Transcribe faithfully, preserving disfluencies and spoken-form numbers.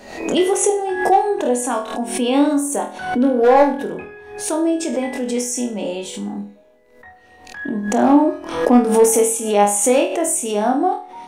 E você não encontra essa autoconfiança no outro, somente dentro de si mesmo. Então, quando você se aceita, se ama,